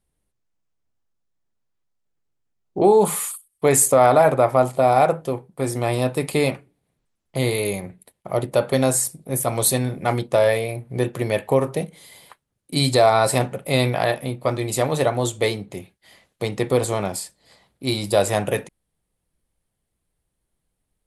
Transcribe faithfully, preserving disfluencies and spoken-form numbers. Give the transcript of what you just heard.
Uf, pues toda la verdad falta harto. Pues imagínate que eh, ahorita apenas estamos en la mitad de- del primer corte y ya se han- en, a- en- cuando iniciamos éramos veinte, veinte personas y ya se han retirado.